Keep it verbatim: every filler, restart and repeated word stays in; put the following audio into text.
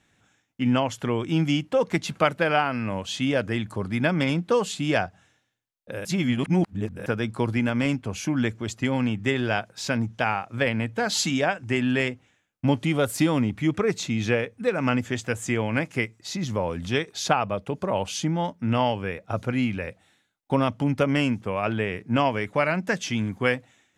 il nostro invito, che ci parleranno sia del coordinamento, sia eh, del coordinamento sulle questioni della sanità veneta, sia delle motivazioni più precise della manifestazione che si svolge sabato prossimo nove aprile con appuntamento alle nove e quarantacinque